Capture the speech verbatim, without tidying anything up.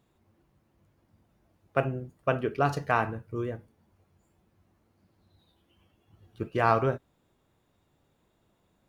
วันวันหยุดราชการนะรู้ยังหยุดยาวด้วย